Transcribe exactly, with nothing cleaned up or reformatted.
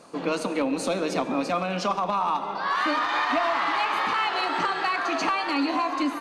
这首歌送给我们所有的小朋友，小朋友们说好不好？ Next time you come back to China, you have to